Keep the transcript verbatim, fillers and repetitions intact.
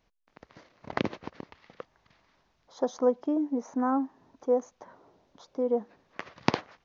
шашлыки весна тест четыре